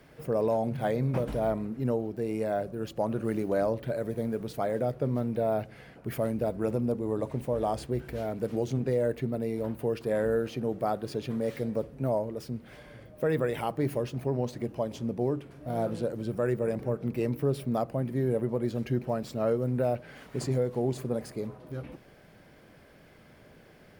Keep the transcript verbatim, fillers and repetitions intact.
for a long time, but um, you know they uh, they responded really well to everything that was fired at them, and uh, we found that rhythm that we were looking for last week um, that wasn't there. Too many unforced errors, you know, bad decision making. But no, listen, very very happy first and foremost to get points on the board. Uh, it was a, it was a very very important game for us from that point of view. Everybody's on two points now, and uh, we'll see how it goes for the next game. Yep.